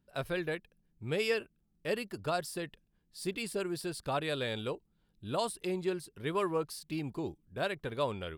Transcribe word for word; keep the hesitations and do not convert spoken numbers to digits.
Affeldt mayor Eric Garcetti city services కార్యాలయంలో Los Angeles river works టీమ్కు డైరెక్టర్గా ఉన్నారు.